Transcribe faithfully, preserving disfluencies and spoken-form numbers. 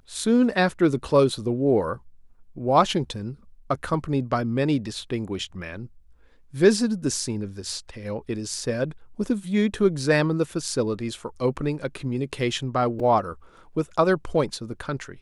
Soon after the close of the war, Washington, accompanied by many distinguished men, visited the scene of this tale, it is said, with a view to examine the facilities for opening a communication by water with other points of the country.